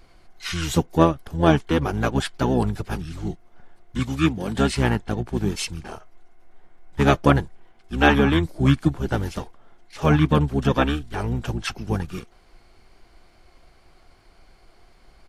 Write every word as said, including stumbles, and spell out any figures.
추 주석과 통화할 때 만나고 싶다고 언급한 이후 미국이 먼저 제안했다고 보도했습니다. 백악관은 이날 열린 고위급 회담에서 설리번 보좌관이 양 정치국원에게